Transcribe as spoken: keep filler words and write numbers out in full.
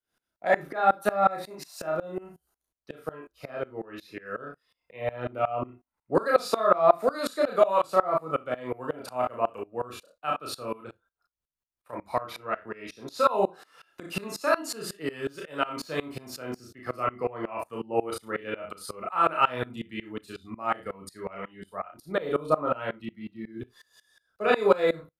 I've got, uh, I think, seven different categories here. And um, we're going to start off, we're just going to go out, start off with a bang. We're going to talk about the worst episode from Parks and Recreation. So the consensus is, and I'm saying consensus because I'm going off the lowest rated episode on IMDb, which is my go-to. I don't use Rotten Tomatoes. I'm an IMDb dude. But anyway,